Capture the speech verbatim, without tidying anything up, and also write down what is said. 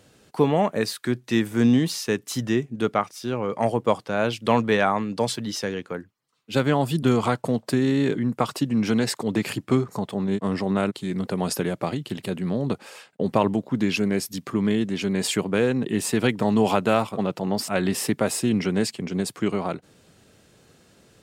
Comment est-ce que t'es venue cette idée de partir euh, en reportage dans le Béarn, dans ce lycée agricole ? J'avais envie de raconter une partie d'une jeunesse qu'on décrit peu quand on est un journal qui est notamment installé à Paris, qui est le cas du Monde. On parle beaucoup des jeunesses diplômées, des jeunesses urbaines, et c'est vrai que dans nos radars, on a tendance à laisser passer une jeunesse qui est une jeunesse plus rurale.